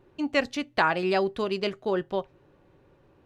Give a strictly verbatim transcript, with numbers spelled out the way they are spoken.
intercettare gli autori del colpo.